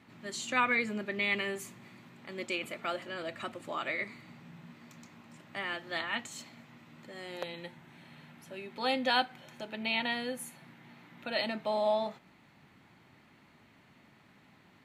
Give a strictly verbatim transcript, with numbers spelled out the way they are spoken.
the strawberries and the bananas and the dates, I probably had another cup of water. So add that. Then, so you blend up the bananas, put it in a bowl.